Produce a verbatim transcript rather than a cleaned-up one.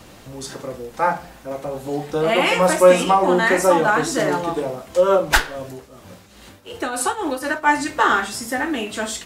música pra voltar, ela tava voltando é, com umas coisas tempo, malucas, né? Aí, ó, esse look dela. Amo, amo, amo. Então, eu só não gostei da parte de baixo, sinceramente. Eu acho que